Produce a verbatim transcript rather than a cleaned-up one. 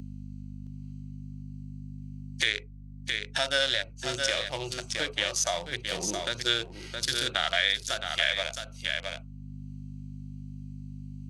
对对，它的两只脚通常会比较少，会比较少，但是就是拿来站起来吧，站起来吧。